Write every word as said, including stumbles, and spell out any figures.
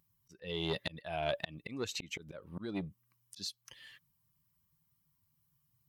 a an, uh, an English teacher that really just